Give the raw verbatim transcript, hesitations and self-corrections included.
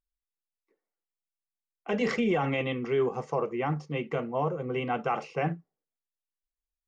Ydych chi angen unrhyw hyfforddiant neu gyngor ynglŷn â darllen?